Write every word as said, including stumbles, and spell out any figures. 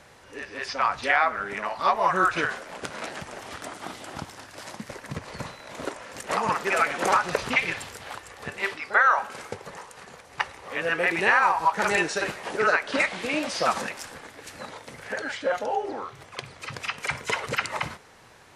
it, it's not jabbing her, you know. I want her to, I want to feel like I'm not just kicking an empty barrel. And then maybe now I'll come in and say, you know, that kick means something. Let her step over.